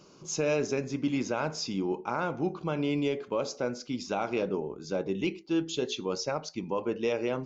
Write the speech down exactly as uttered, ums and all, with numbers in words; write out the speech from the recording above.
Chce sensibilizaciju a wukmanjenje chwostanskich zarjadow za delikty přećiwo serbskim wobydlerjam